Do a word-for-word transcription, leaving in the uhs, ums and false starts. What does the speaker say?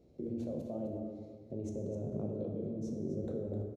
He felt fine, and he said uh, I had a little bit of incident with the coroner.